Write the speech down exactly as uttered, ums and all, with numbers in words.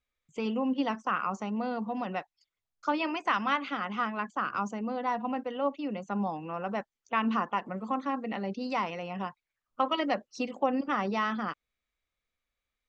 เซรุ่มที่รักษาอัลไซเมอร์ เพราะเหมือนแบบเขายังไม่สามารถหาทางรักษาอัลไซเมอร์ได้ เพราะมันเป็นโรคที่อยู่ในสมองเนาะ แล้วแบบการผ่าตัดมันก็ค่อนข้างเป็นอะไรที่ใหญ่ อะไรเงี้ยค่ะ เขาก็เลยแบบคิดค้นหายาหา